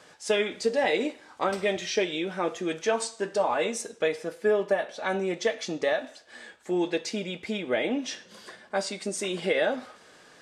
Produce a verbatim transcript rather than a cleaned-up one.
So today I'm going to show you how to adjust the dies, both the fill depth and the ejection depth for the T D P range. As you can see here,